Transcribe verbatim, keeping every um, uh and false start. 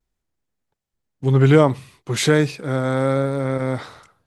Bunu biliyorum. Bu şey eee,